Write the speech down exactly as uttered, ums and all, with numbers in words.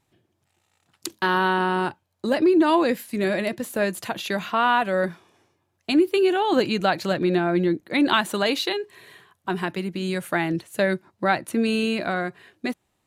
Uh, let me know if, you know, an episode's touched your heart or anything at all that you'd like to let me know. And you're in isolation, I'm happy to be your friend. So write to me or message